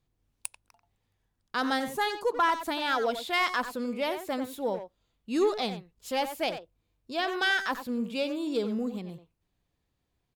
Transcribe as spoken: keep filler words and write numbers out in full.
Amansan Kubatan a wɔhwɛ asomdwoe nsɛm so wɔ U N kyerɛ sɛ yɛmma asomdwoe nyi yɛn mu hene.